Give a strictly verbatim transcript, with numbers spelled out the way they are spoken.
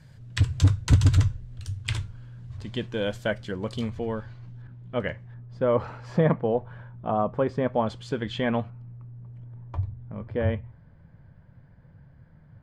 to get the effect you're looking for. Okay, so sample, uh, play sample on a specific channel. Okay.